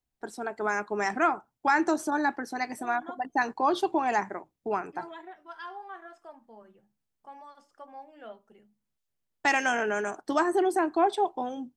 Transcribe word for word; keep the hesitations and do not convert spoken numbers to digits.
personas que van a comer arroz. ¿Cuántos son las personas que se van a comer sancocho con el arroz? ¿Cuántas? No, hago un arroz con pollo, como, como un locrio. Pero no, no, no, no. ¿Tú vas a hacer un sancocho o un,